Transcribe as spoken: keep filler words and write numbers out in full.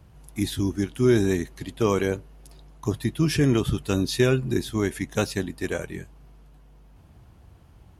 y sus virtudes de escritora constituyen lo sustancial de su eficacia literaria.